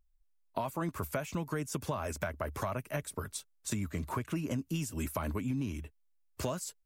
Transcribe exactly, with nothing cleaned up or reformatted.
Offering professional-grade supplies backed by product experts so you can quickly and easily find what you need. Plus,